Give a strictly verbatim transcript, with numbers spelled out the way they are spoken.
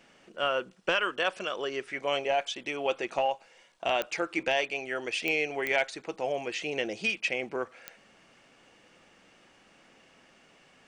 Uh, better definitely if you're going to actually do what they call uh, turkey bagging your machine, where you actually put the whole machine in a heat chamber.